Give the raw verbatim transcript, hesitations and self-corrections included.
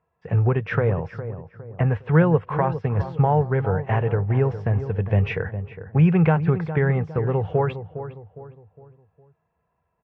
and wooded trails, and the thrill of crossing a small river added a real sense of adventure. We even got to experience a little horse